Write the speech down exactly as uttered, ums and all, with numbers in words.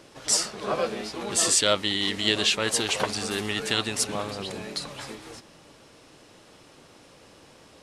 Es ist ja wie, wie jede Schweizer, ich muss diesen Militärdienst machen. Und